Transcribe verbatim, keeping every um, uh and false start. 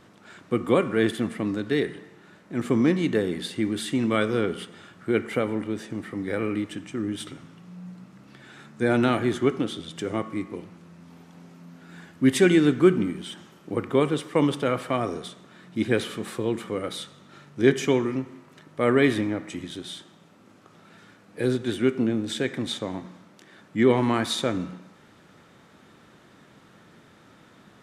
But God raised him from the dead, and for many days he was seen by those who had traveled with him from Galilee to Jerusalem. They are now his witnesses to our people. We tell you the good news. What God has promised our fathers, he has fulfilled for us, their children, by raising up Jesus. As it is written in the second psalm, "You are my son.